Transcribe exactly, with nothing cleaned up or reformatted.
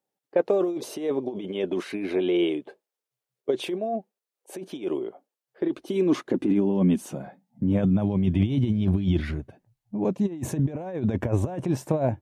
которую все в глубине души жалеют. Почему? Цитирую. «Хребтинушка переломится, ни одного медведя не выдержит. Вот я и собираю доказательства,